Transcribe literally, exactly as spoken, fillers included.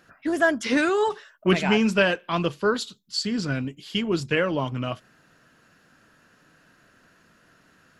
He was on two? Oh Which means that on the first season, he was there long enough.